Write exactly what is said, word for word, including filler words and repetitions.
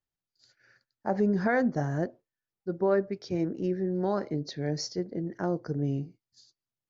Having heard that, the boy became even more interested in alchemy.